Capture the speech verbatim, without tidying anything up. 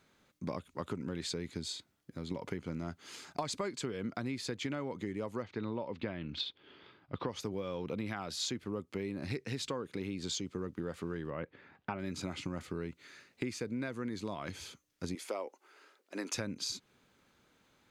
but I, I couldn't really see because there was a lot of people in there. I spoke to him and he said, you know what, Goody, I've reffed in a lot of games across the world, and he has Super Rugby. Historically, he's a Super Rugby referee, right, and an international referee. He said never in his life has he felt an intense